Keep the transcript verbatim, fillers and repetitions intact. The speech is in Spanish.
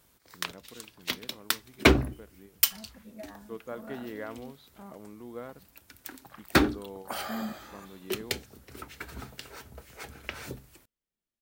no era por el sendero, algo así, que estaba perdido. Total que llegamos a un lugar y cuando, cuando llego